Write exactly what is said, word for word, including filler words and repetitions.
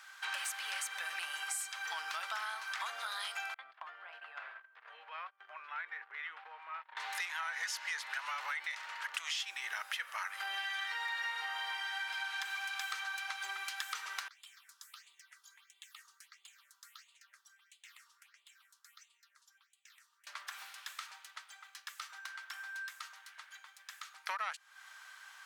S B S Burmese on mobile, online and on radio. Mobile, online and radio ပေါ်မှာသင်ဟာ S B S မြန်မာပိုင်းနဲ့အတူရှိနေတာဖြစ်ပါတယ်။